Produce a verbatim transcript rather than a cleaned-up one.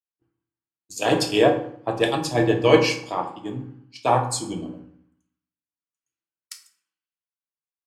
Seither hat der Anteil der Deutschsprachigen stark zugenommen.